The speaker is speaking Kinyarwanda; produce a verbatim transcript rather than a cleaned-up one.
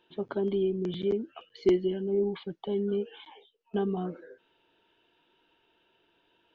FIFA kandi yemeje amasezerano y'ubufatanye n'amahanga